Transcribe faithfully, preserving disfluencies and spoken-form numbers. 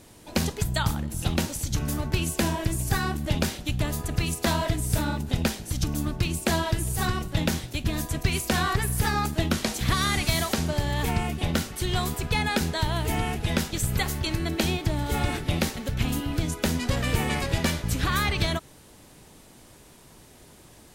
To be starting something, said you wanna be starting something. You got to be starting something. Said you wanna be starting something. You got to be starting something. Too high to get over, yeah, yeah. Too low to get under. Yeah, yeah. You're stuck in the middle, yeah, yeah. And the pain is thunder. Yeah, yeah. Too high to get over.